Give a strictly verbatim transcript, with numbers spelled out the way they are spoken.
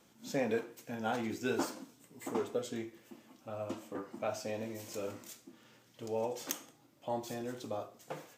sand it, and I use this for especially uh, for fast sanding. It's a DeWalt palm sander. It's about